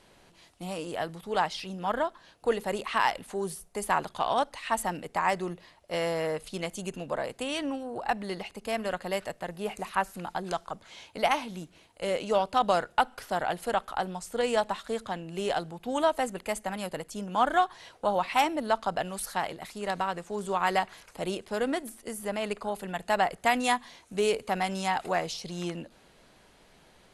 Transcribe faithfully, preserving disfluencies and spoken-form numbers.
نهائي البطولة عشرين مرة، كل فريق حقق الفوز تسع لقاءات، حسم التعادل في نتيجة مباراتين، وقبل الاحتكام لركلات الترجيح لحسم اللقب. الأهلي يعتبر أكثر الفرق المصرية تحقيقا للبطولة، فاز بالكاس ثمانية وثلاثين مرة وهو حامل لقب النسخة الأخيرة بعد فوزه على فريق بيراميدز. الزمالك هو في المرتبة الثانية ب ثمانية وعشرين